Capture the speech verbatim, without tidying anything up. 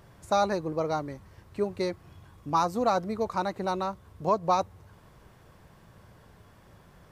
साल है गुलबर्गा में, क्योंकि माजूर आदमी को खाना खिलाना बहुत बात